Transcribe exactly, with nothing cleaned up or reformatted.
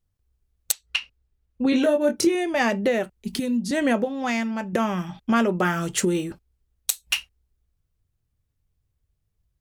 Wi lobo tie me adek ikin jemi abongwen madon malo ba ochweyo.